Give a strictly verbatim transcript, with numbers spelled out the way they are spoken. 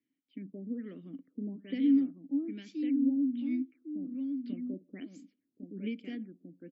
Tu me fais rire, Laurent. Tu m'as tellement, tellement vendu ton podcast, ton l'état de ton podcast.